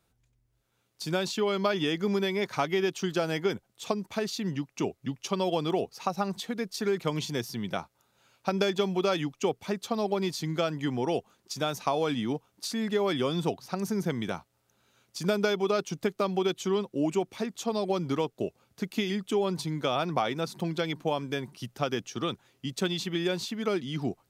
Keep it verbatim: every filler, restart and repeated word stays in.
지난 시월 말 예금은행의 가계대출 잔액은 천팔십육조 육천억 원으로 사상 최대치를 경신했습니다. 한 달 전보다 육조 팔천억 원이 증가한 규모로 지난 사월 이후 칠 개월 연속 상승세입니다. 지난달보다 주택담보대출은 오조 팔천억 원 늘었고 특히 일조 원 증가한 마이너스 통장이 포함된 기타 대출은 이천이십일 년 십일월 이후